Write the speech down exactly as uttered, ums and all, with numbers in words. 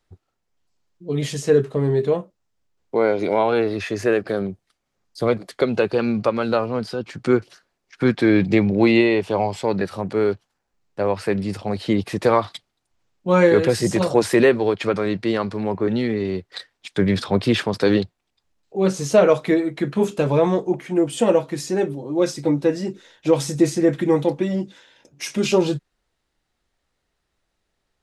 Riche et célèbre quand même, et toi? Ouais, en vrai, riche et célèbre quand même. Parce qu'en fait, comme tu as quand même pas mal d'argent et tout ça, tu peux, tu peux te débrouiller et faire en sorte d'être un peu, d'avoir cette vie tranquille, et cetera. Et Ouais, après, c'est si t'es ça. trop célèbre, tu vas dans des pays un peu moins connus et tu peux vivre tranquille, je pense, ta vie. Ouais, c'est ça, alors que, que pauvre, t'as vraiment aucune option, alors que célèbre, ouais, c'est comme t'as dit, genre si t'es célèbre que dans ton pays, tu peux changer